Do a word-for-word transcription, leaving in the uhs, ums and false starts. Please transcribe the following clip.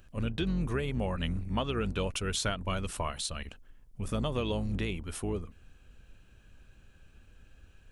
On a dim grey morning, mother and daughter sat by the fireside, with another long day before them.